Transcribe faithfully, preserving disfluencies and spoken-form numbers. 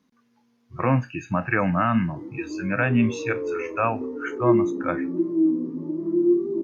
Вронский смотрел на Анну и с замиранием сердца ждал, что она скажет.